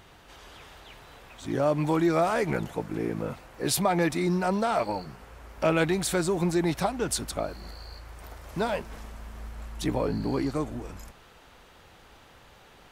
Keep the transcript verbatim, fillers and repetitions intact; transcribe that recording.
Sie haben wohl Ihre eigenen Probleme. Es mangelt Ihnen an Nahrung. Allerdings versuchen Sie nicht Handel zu treiben. Nein, Sie wollen nur Ihre Ruhe.